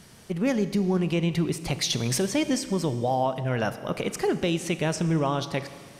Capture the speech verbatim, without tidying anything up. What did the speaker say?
I really do want to get into is texturing. So say this was a wall in our level. Okay, it's kind of basic, it has some mirage text,